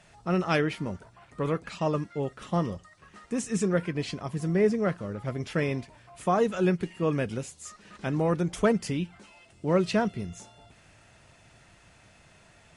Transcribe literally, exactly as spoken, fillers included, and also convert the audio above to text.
and an Irish monk, Brother Colm O'Connell. This is in recognition of his amazing record of having trained five Olympic gold medalists and more than twenty world champions.